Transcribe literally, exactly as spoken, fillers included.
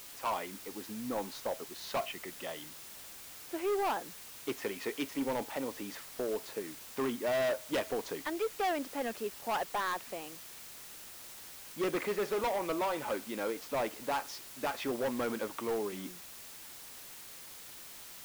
time, it was non-stop. It was such a good game. So who won? Italy. So Italy won on penalties four two. Three, uh, yeah, four two. And this going to penalties quite a bad thing? Yeah, because there's a lot on the line, Hope. You know, it's like that's that's your one moment of glory. Mm.